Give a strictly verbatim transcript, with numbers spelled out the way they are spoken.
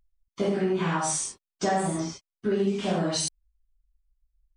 The greenhouse doesn't breed killers.